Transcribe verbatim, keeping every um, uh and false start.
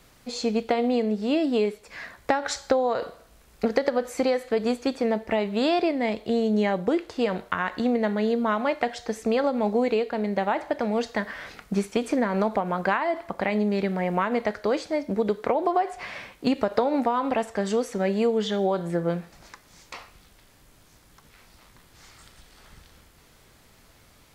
Витамин Е есть, так что вот это вот средство действительно проверено и не абы кем, а именно моей мамой, так что смело могу рекомендовать, потому что действительно оно помогает, по крайней мере моей маме так точно. Буду пробовать и потом вам расскажу свои уже отзывы.